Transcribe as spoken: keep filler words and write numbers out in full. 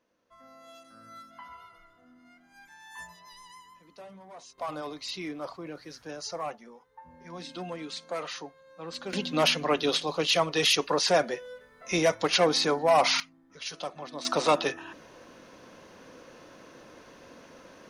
Вітаємо вас, пане Олексію, на хвилях ес бе ес Радіо. І ось думаю, спершу розкажіть нашим радіослухачам дещо про себе і як почався ваш, якщо так можна сказати,